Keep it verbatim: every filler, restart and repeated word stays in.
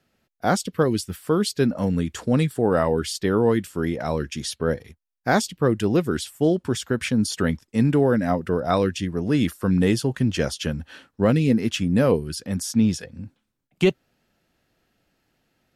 Astepro is the first and only twenty-four hour steroid-free allergy spray. Astepro delivers full prescription-strength indoor and outdoor allergy relief from nasal congestion, runny and itchy nose, and sneezing. Get